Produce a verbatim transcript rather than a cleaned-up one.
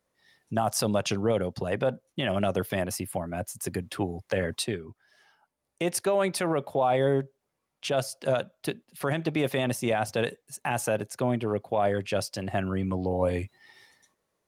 Not so much in RotoPlay, but, you know, in other fantasy formats, it's a good tool there too. It's going to require just uh, to, for him to be a fantasy asset, asset, it's going to require Justin Henry, Malloy,